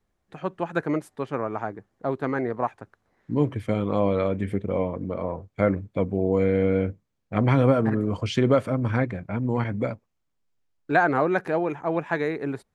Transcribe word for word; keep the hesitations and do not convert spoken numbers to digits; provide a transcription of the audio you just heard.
تحط واحده كمان ستاشر ولا حاجه، او تمانية براحتك. ممكن فعلا، اه آه، دي فكره، اه اه حلو. طب و اهم حاجه بقى، هت... بخش لي بقى في اهم حاجه، اهم واحد بقى. لا انا هقول لك اول اول حاجه ايه